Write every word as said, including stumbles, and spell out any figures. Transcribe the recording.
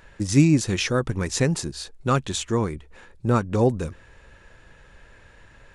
Disease has sharpened my senses, not destroyed, not dulled them.